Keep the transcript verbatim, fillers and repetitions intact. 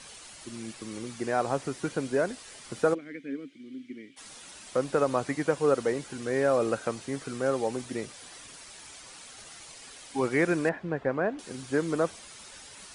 تمنمية جنيه على حسب السيشنز يعني، بس اغلى حاجه تقريبا تمنمية جنيه. فانت لما هتيجي تاخد اربعين في المية ولا خمسين في المية اربعمية جنيه. وغير ان احنا كمان الجيم نفسه